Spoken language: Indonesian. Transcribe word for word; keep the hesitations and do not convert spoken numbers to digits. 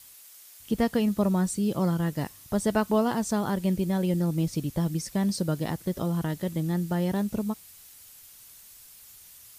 Kita ke informasi olahraga. Pesepak bola asal Argentina Lionel Messi ditahbiskan sebagai atlet olahraga dengan bayaran per